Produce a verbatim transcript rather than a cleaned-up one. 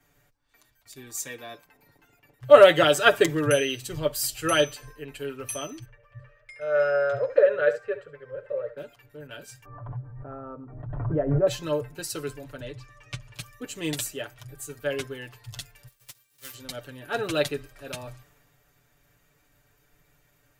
to say that. Alright guys, I think we're ready to hop straight into the fun. Uh, okay, nice tier to begin with, I like that. Very nice. Um, yeah, you guys should know this server is one point eight, which means, yeah, it's a very weird version in my opinion. I don't like it at all.